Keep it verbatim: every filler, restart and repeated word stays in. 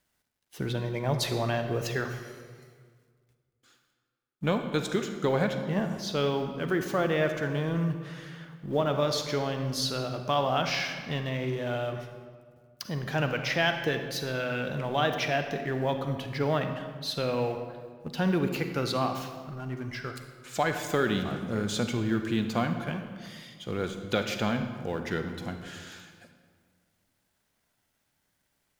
If there's anything else you want to end with here. No, that's good. Go ahead. Yeah, so every Friday afternoon, one of us joins uh, Balázs in a uh, in kind of a chat that uh, in a live chat that you're welcome to join. So, what time do we kick those off? I'm not even sure. five thirty uh, Central European time. Okay. So that's Dutch time or German time.